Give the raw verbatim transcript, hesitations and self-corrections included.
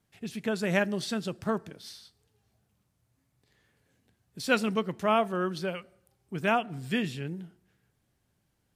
It's because they had no sense of purpose. It says in the book of Proverbs that without vision,